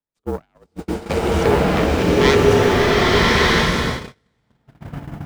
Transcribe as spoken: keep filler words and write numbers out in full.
Score hours.